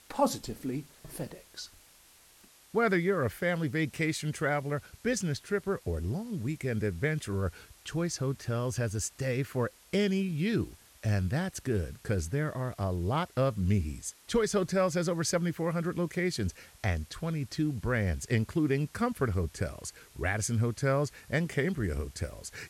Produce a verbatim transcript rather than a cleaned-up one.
Positively FedEx. Whether you're a family vacation traveler, business tripper, or long weekend adventurer, Choice Hotels has a stay for any you. And that's good, because there are a lot of me's. Choice Hotels has over seventy-four hundred locations and twenty-two brands, including Comfort Hotels, Radisson Hotels, and Cambria Hotels.